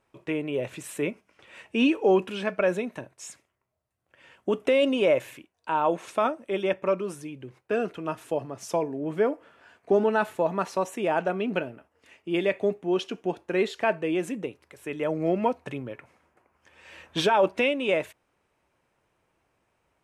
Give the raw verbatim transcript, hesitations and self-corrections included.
T N F C, e outros representantes. O T N F alfa, ele é produzido tanto na forma solúvel como na forma associada à membrana. E ele é composto por três cadeias idênticas. Ele é um homotrímero. Já o T N F